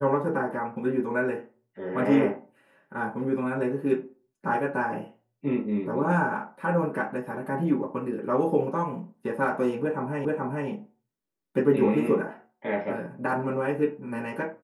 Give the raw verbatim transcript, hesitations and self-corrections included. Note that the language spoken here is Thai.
ยอมรับชะตากรรมผมจะอยู่ตรงนั้นเลยบางทีอ่าผมอยู่ตรงนั้นเลยก็คือตายก็ตายแต่ว่าถ้าโดนกัดในสถานการณ์ที่อยู่กับคนอื่นเราก็คงต้องเสียสละตัวเองเพื่อทำให้เพื่อทำให้เป็นประโยชน์ที่สุดอ่ะดันมันไว้คือไหนๆก็